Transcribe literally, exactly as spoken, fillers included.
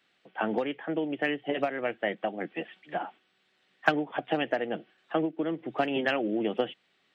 단거리 탄도미사일 세 발을 발사했다고 발표했습니다. 한국 합참에 따르면 한국군은 북한이 이날 오후 여섯 시